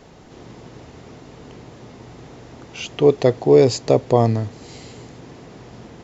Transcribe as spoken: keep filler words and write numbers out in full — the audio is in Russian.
что такое стапана